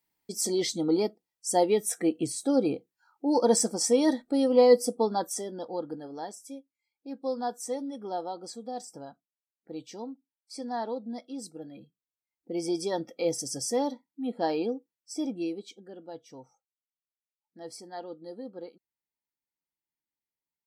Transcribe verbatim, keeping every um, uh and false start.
с лишним лет советской истории у РСФСР появляются полноценные органы власти и полноценный глава государства, причем всенародно избранный, президент СССР Михаил Сергеевич Горбачев. На всенародные выборы